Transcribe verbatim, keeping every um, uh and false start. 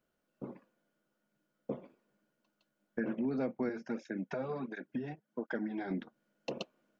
El Buda puede estar sentado, de pie o caminando.